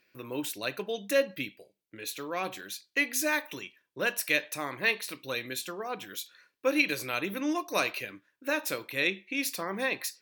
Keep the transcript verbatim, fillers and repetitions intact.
The most likable dead people, Mister Rogers. Exactly. Let's get Tom Hanks to play Mister Rogers. But he does not even look like him. That's okay. He's Tom Hanks.